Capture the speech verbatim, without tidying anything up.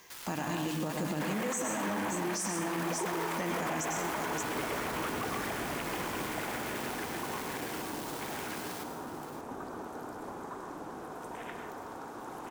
para ahli keluarga baginda sallallahu alaihi wasallam dan para sahabat.